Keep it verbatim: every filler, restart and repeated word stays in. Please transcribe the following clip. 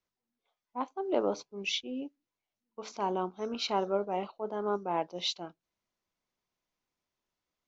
رفتم لباس فروشی، گفت سلام همین شلوار رو برای خودمم برداشتم